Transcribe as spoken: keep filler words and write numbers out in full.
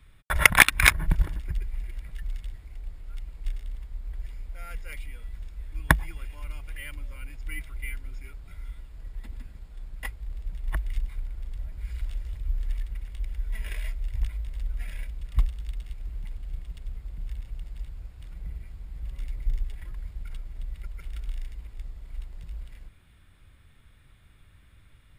That's actually a little deal I bought off of Amazon. It's made for cameras, yeah.